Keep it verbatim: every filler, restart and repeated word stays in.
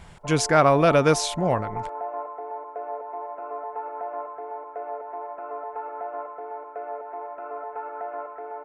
Just got a letter this morning.